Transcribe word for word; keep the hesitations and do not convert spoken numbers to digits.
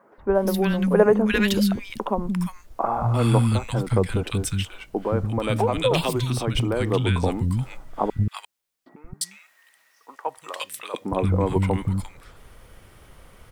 Ich will eine Wohnung. Oder welche hast du bekommen? Ah, noch gar keine tatsächlich. Wobei von meiner Tante habe ich ein paar Gläser bekommen. Aber und Topflappen habe ich einmal bekommen.